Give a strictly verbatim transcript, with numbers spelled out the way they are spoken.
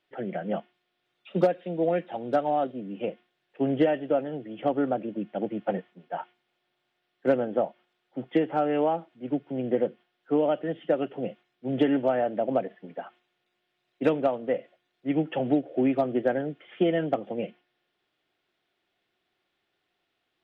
편이라며 추가 침공을 정당화하기 위해 존재하지도 않은 위협을 만들고 있다고 비판했습니다. 그러면서 국제사회와 미국 국민들은 그와 같은 시각을 통해 문제를 봐야 한다고 말했습니다. 이런 가운데 미국 정부 고위 관계자는 씨엔엔 방송에